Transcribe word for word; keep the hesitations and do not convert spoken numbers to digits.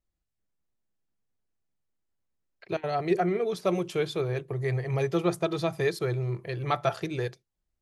Claro, a mí, a mí me gusta mucho eso de él, porque en, en Malditos Bastardos hace eso, él, él mata a Hitler.